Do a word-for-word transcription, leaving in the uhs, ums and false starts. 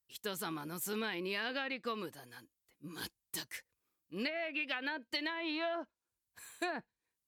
人様の住まいに上がり込むだなんて、まったく礼儀がなってないよ。